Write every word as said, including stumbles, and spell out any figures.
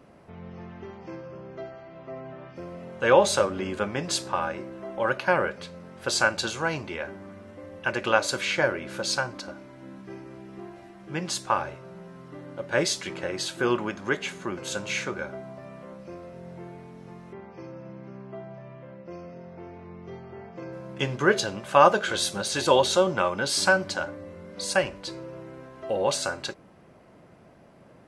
They also leave a mince pie or a carrot for Santa's reindeer and a glass of sherry for Santa. Mince pie, a pastry case filled with rich fruits and sugar. In Britain, Father Christmas is also known as Santa, Saint, or Santa